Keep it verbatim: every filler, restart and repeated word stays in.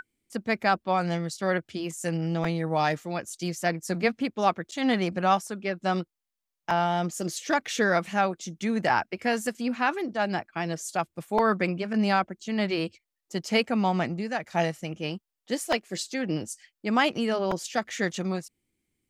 to pick up on the restorative piece and knowing your why from what Steve said. So give people opportunity, but also give them um, some structure of how to do that. Because if you haven't done that kind of stuff before, been given the opportunity to take a moment and do that kind of thinking, just like for students, you might need a little structure to move